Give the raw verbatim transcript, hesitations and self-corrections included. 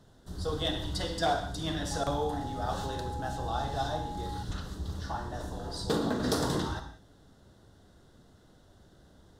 So again, if you take D M S O and you alkylate it with methyl iodide, you get trimethyl sulfite.